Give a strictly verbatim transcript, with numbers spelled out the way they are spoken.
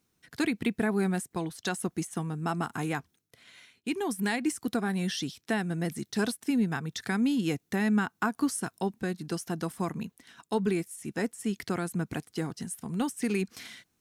ktorý pripravujeme spolu s časopisom Mama a ja. Jednou z najdiskutovanejších tém medzi čerstvými mamičkami je téma, ako sa opäť dostať do formy. Obliecť si veci, ktoré sme pred tehotenstvom nosili,